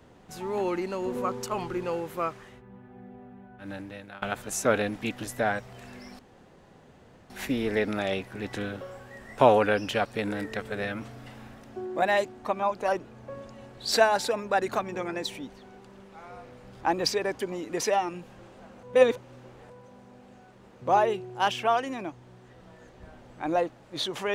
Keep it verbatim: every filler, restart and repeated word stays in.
It's rolling over, tumbling over. And then, then all of a sudden people start feeling like little powder dropping on top of them. When I come out, I saw somebody coming down on the street. And they said that to me, they say, um, Billy, boy, Australian, you know. And like, it's afraid.